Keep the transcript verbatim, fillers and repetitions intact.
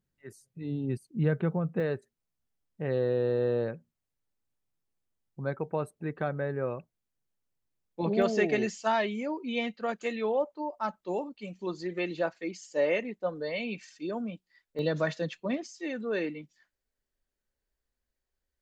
Isso, isso. E é o que acontece? É, como é que eu posso explicar melhor? Porque eu sei que ele O... saiu e entrou aquele outro ator, que inclusive ele já fez série também, e filme. Ele é bastante conhecido, ele.